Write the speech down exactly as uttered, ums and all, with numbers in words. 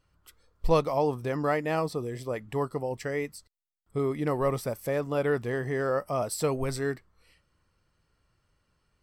plug all of them right now. So there's like Dork of All Trades, who, you know, wrote us that fan letter. They're here. Uh, So Wizard.